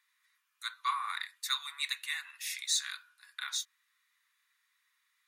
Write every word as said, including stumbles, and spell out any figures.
"Goodbye, till we meet again," she said, as